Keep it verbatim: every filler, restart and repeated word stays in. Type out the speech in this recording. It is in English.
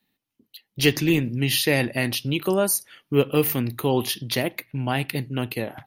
Jacqueline, Michelle and Nicholas were often called Jack, Mike and Nokia.